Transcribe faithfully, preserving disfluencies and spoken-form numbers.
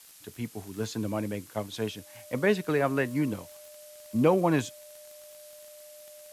to people who listen to Money Making Conversation. And basically, I'm letting you know, no one is